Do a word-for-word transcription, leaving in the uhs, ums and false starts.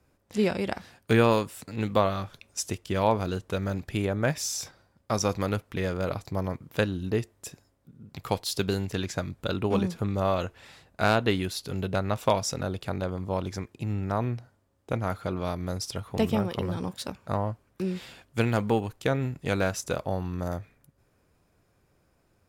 Det gör ju det. Och jag, nu bara sticker jag av här lite, men P M S, alltså att man upplever att man har väldigt kort stubin till exempel, dåligt mm. humör, är det just under denna fasen eller kan det även vara liksom innan den här själva menstruationen? Det kan vara innan också. Ja. Mm. För den här boken jag läste om